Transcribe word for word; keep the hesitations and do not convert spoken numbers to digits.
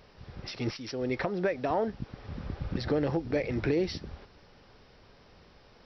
as you can see. So when it comes back down, it's going to hook back in place.